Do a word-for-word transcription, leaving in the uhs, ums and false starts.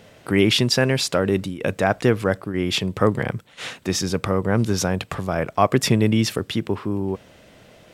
Recreation Center started the Adaptive Recreation Program. This is a program designed to provide opportunities for people who